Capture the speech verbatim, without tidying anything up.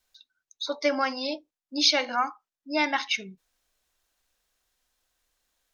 sans témoigner ni chagrin ni amertume.